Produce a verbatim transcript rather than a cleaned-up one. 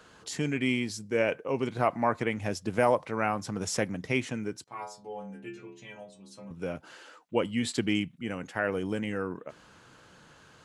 opportunities that over-the-top marketing has developed around some of the segmentation that's possible in the digital channels with some of the what used to be, you know, entirely linear